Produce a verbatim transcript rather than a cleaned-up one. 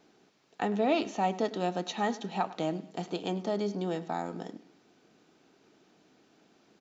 I'm very excited to have a chance to help them as they enter this new environment